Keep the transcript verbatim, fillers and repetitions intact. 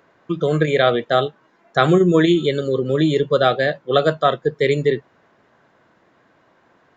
தோன்றியிராவிட்டால் தமிழ் மொழி என்னும் ஒரு மொழி இருப்பதாக உலகத்தார்க்குத் தெரிந்திருக்காது.